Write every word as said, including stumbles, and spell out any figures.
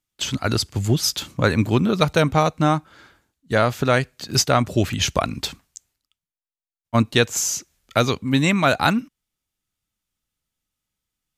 schon alles bewusst? Weil im Grunde sagt dein Partner, ja, vielleicht ist da ein Profi spannend. Und jetzt, also wir nehmen mal an,